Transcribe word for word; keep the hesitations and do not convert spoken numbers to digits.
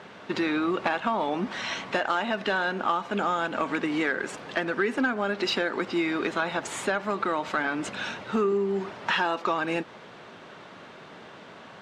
to do at home that I have done off and on over the years. And the reason I wanted to share it with you is I have several girlfriends who have gone in